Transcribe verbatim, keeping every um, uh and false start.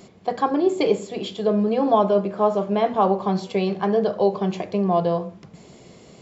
The company said it switched to the new model because of manpower constraint under the old contracting model